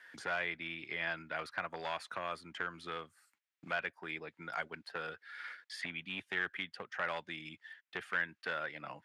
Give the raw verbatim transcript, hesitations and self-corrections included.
anxiety, and I was kind of a lost cause in terms of medically. Like I went to C B D therapy, to, tried all the different, uh, you know,